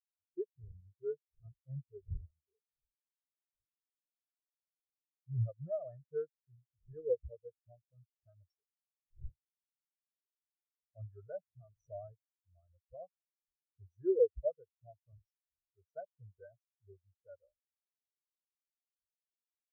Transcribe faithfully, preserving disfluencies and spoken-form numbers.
This means on entered language. You have now entered the Zero Project Conference premises. On your left-hand side, nine o'clock, the Zero Project Conference reception desk will be set up.